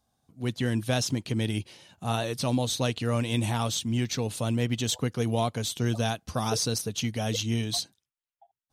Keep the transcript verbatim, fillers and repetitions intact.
with your investment committee. Uh, it's almost like your own in-house mutual fund. Maybe just quickly walk us through that process that you guys use.